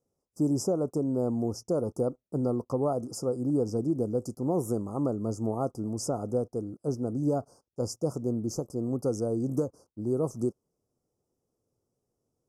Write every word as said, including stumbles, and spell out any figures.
في رسالة مشتركة أن القواعد الإسرائيلية الجديدة التي تنظم عمل مجموعات المساعدات الأجنبية تستخدم بشكل متزايد لرفض